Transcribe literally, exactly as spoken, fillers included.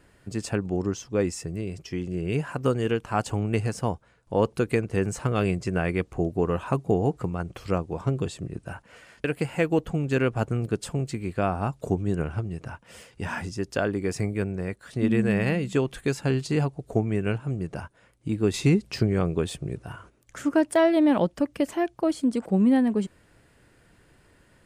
이제 잘 모를 수가 있으니 주인이 하던 일을 다 정리해서 어떻게 된 상황인지 나에게 보고를 하고 그만두라고 한 것입니다. 이렇게 해고 통지를 받은 그 청지기가 고민을 합니다. 야, 이제 잘리게 생겼네. 큰일이네. 음. 이제 어떻게 살지 하고 고민을 합니다. 이것이 중요한 것입니다. 그가 잘리면 어떻게 살 것인지 고민하는 것이